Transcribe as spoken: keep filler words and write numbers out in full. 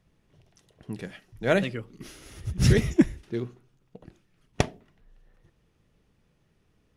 Okay. You ready? Thank you. Three, two,